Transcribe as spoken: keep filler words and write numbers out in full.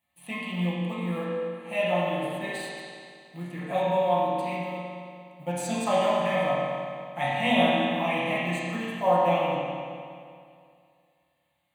thinking you'll put your head on your fist with your elbow on the table. But since I don't have a, a hand, my head is pretty far down